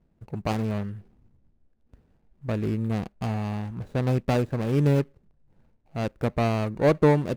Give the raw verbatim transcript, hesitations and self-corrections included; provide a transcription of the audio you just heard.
kung paano yun. Baliin nga, uh, masanay tayo sa mainit. At kapag autumn, ito